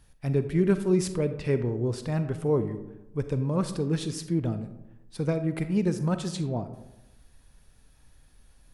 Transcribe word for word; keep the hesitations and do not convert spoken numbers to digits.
and a beautifully spread table will stand before you with the most delicious food on it, so that you can eat as much as you want.